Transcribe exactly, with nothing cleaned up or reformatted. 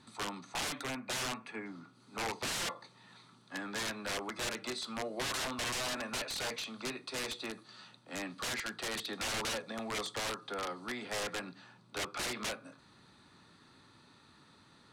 from Franklin down to North Park. And then uh, we got to get some more water on the line in that section, get it tested and pressure tested and all that. And then we'll start uh, rehabbing the pavement